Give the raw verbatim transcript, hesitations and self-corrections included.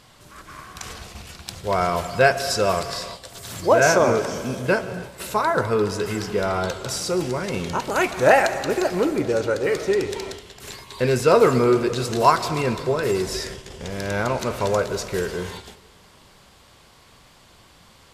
Wow, that sucks. What that, sucks? That fire hose that he's got, that's so lame. I like that. Look at that move he does right there, too. And his other move, it just locks me in place. And I don't know if I like this character.